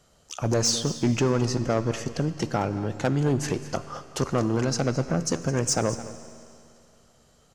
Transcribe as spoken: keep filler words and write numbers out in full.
Adesso il giovane sembrava perfettamente calmo e camminò in fretta, tornando nella sala da pranzo e poi nel salotto.